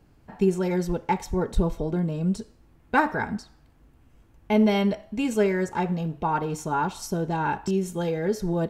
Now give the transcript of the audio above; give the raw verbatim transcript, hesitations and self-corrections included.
these layers would export to a folder named background. And then these layers I've named body slash so that these layers would